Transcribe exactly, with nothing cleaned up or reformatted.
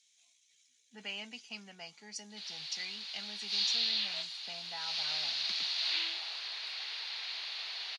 The band became the Makers and the Gentry and was eventually renamed Spandau Ballet.